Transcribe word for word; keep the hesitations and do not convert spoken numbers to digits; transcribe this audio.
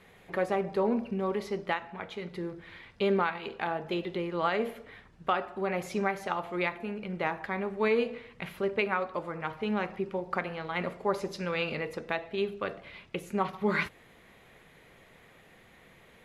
because I don't notice it that much into in my uh, day-to-day life. But when I see myself reacting in that kind of way and flipping out over nothing, like people cutting in line, of course it's annoying and it's a pet peeve, but it's not worth